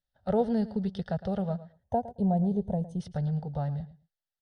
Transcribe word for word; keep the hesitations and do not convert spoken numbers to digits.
ровные кубики которого так и манили пройтись по ним губами.